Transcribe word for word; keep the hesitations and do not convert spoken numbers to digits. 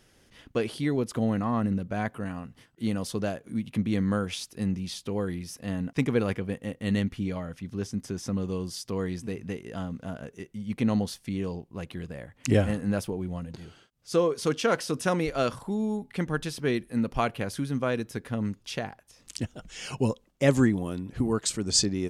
but hear what's going on in the background, you know, so that you can be immersed in these stories. And think of it like a, an N P R. If you've listened to some of those stories, they, they, um, uh, it, you can almost feel like you're there. Yeah. And, and that's what we want to do. So, so Chuck, so tell me, uh, who can participate in the podcast? Who's invited to come chat? Yeah. Well, everyone who works for the city